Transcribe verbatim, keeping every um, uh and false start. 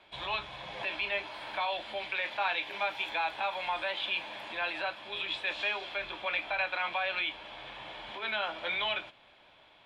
Se vine ca o completare. Când va fi gata, vom avea și finalizat puzul și S F-ul pentru conectarea tramvaiului până în nord.